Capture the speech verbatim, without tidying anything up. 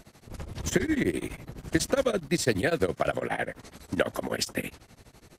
Sí, estaba diseñado para volar, no como este.